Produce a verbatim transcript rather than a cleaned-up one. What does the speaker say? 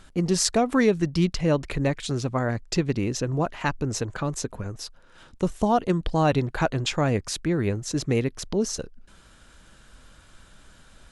In discovery of the detailed connections of our activities and what happens in consequence, the thought implied in cut-and-try experience is made explicit.